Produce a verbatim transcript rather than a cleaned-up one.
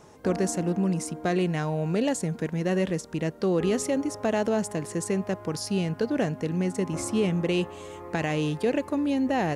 Sector de salud municipal en Ahome, las enfermedades respiratorias se han disparado hasta el sesenta por ciento durante el mes de diciembre. Para ello, recomienda